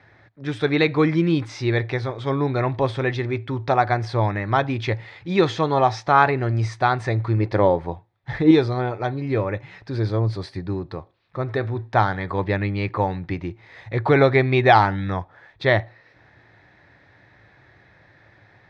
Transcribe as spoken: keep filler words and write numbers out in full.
Giusto, vi leggo gli inizi perché so- sono lunghe, non posso leggervi tutta la canzone, ma dice: Io sono la star in ogni stanza in cui mi trovo. Io sono la migliore, tu sei solo un sostituto. Quante puttane copiano i miei compiti e quello che mi danno. Cioè,